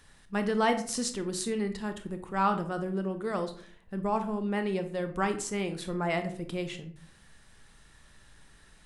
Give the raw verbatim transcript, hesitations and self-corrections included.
My delighted sister was soon in touch with a crowd of other little girls and brought home many of their bright sayings for my edification.